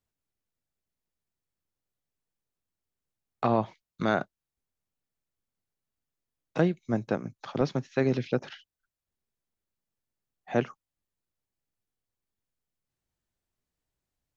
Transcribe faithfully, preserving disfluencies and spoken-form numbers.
اه. ما طيب، ما انت ما انت خلاص ما تتجه لفلاتر. حلو.